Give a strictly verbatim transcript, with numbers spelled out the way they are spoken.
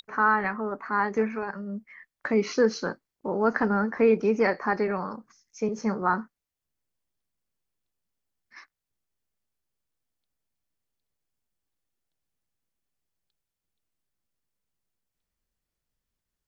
他，然后他就说嗯可以试试，我我可能可以理解他这种心情吧。